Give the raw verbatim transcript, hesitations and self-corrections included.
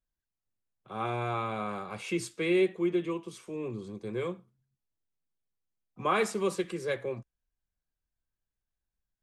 A, a X P cuida de outros fundos, entendeu? Mas se você quiser